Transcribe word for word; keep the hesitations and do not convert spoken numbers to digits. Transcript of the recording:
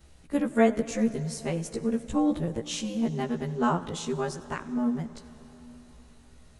You could have read the truth in his face. It would have told her that she had never been loved as she was at that moment.